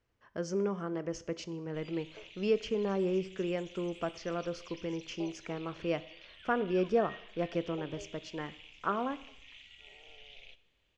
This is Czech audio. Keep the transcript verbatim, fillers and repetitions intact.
s mnoha nebezpečnými lidmi. Většina jejich klientů patřila do skupiny čínské mafie. Fan věděla, jak je to nebezpečné, ale